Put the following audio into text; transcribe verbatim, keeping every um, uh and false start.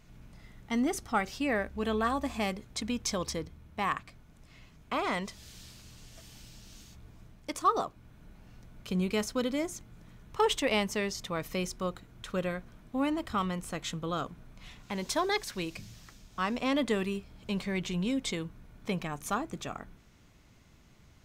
And this part here would allow the head to be tilted back. And it's hollow. Can you guess what it is? Post your answers to our Facebook, Twitter, or in the comments section below. And until next week, I'm Anna Doty, encouraging you to think outside the jar.